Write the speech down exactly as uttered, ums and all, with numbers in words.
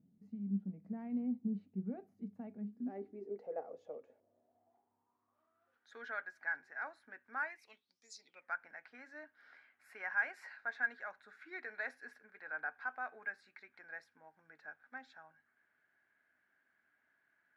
sieben, so eine kleine, nicht gewürzt. Ich zeige euch gleich, wie es im Teller ausschaut. So schaut das Ganze aus mit Mais und ein bisschen überbackener Käse. Sehr heiß, wahrscheinlich auch zu viel. Den Rest isst entweder dann der Papa oder sie kriegt den Rest morgen Mittag. Mal schauen.